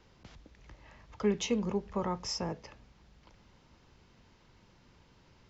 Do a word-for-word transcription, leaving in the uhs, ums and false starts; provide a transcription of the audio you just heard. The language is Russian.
включи группу роксет